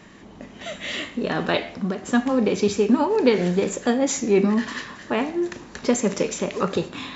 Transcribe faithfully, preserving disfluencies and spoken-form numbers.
ya but but somehow that she say no that that's us you know well just have to accept okay